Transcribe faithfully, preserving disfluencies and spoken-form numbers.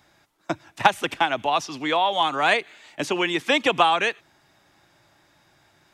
That's the kind of bosses we all want, right? And so when you think about it,